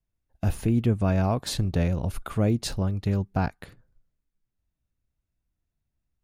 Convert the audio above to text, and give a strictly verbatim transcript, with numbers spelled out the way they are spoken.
A feeder via Oxendale of Great Langdale Beck.